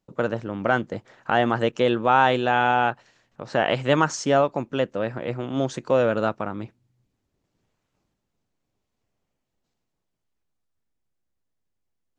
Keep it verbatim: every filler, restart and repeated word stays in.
súper deslumbrante. Además de que él baila, o sea, es demasiado completo, es, es un músico de verdad para mí.